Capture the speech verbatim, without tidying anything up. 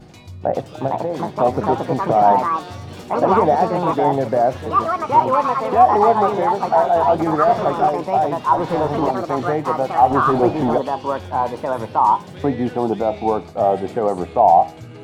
My, it's my favorite. Focus is contrived. I mean, acting and doing their best. Yeah, you were my favorite. Yeah, you were my favorite. I, I, I'll give you that. Like, I, I, obviously, those two are on the same page, but that's obviously those two. Some of the best work uh, the show ever saw. Please do some of the best work uh, the show ever saw.